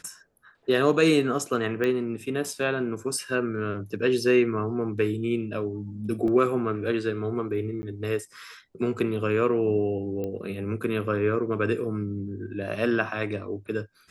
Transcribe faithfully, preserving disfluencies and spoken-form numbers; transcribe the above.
يعني هو باين اصلا، يعني باين ان في ناس فعلا نفوسها ما بتبقاش زي ما هم مبينين، او ده جواهم ما بيبقاش زي ما هم مبينين للناس. ممكن يغيروا، يعني ممكن يغيروا مبادئهم لأقل حاجة او كده.